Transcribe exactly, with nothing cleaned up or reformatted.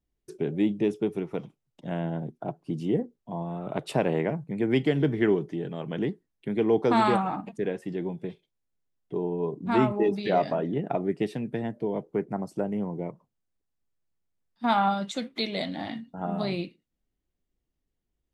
पे वीकडेज पे प्रेफर आप कीजिए और अच्छा रहेगा, क्योंकि वीकेंड पे भीड़ होती है नॉर्मली, क्योंकि लोकल भी हाँ फिर ऐसी जगहों पे। तो हाँ वो वीकडेज भी पे आप है। आइए, आप वेकेशन पे हैं तो आपको इतना मसला नहीं होगा। हाँ छुट्टी लेना है हाँ वही।